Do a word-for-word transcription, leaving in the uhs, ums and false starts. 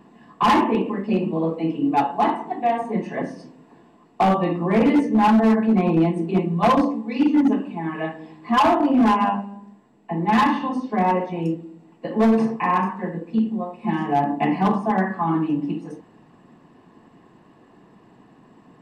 I think we're capable of thinking about what's in the best interest of the greatest number of Canadians in most regions of Canada. How do we have a national strategy that looks after the people of Canada and helps our economy and keeps us